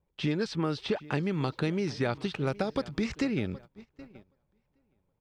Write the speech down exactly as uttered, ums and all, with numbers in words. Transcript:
Chances منٛز چھ امہ مقٲمی ضیافتٕچ لطافت بہترین۔